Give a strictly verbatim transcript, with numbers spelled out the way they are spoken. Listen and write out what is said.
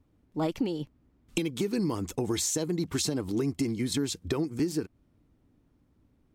Like me. In a given month, over seventy percent of LinkedIn users don't visit